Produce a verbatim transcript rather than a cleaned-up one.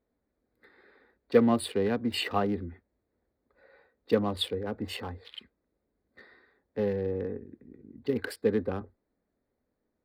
Cemal Süreya bir şair mi? Cemal Süreya bir şair. Eee, Jacques Derrida